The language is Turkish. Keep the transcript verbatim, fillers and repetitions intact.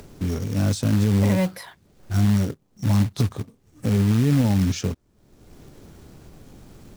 diyor. Yani sence bu evet. yani mantık evliliği mi olmuş o?